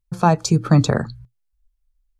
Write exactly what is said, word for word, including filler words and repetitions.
five two printer.